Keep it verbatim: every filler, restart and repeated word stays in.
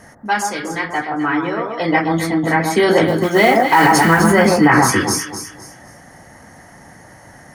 Va ser una etapa major en la concentració del poder a les mans dels nazis.